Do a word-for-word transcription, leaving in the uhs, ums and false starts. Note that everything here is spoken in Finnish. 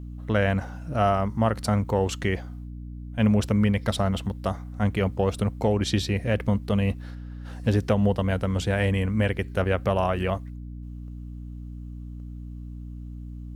Leen, ää, Mark Jankowski, en muista minnekä sainas, mutta hänkin on poistunut, Cody Sisi Edmontoniin, ja sitten on muutamia tämmöisiä ei niin merkittäviä pelaajia.